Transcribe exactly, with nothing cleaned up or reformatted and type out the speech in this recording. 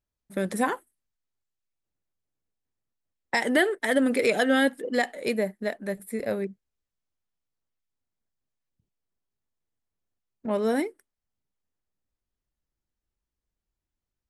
ألفين وتسعة. اقدم اقدم من كده إيه، قبل ما أنا- لا ايه ده، لا ده كتير قوي. والله.